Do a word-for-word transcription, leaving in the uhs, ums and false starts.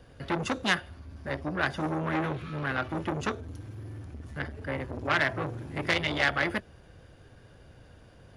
chung sức nha. Đây cũng là Suguri luôn nhưng mà là của chung sức. Đây, cây này cũng quá đẹp luôn. Thì cây này dài bảy phẩy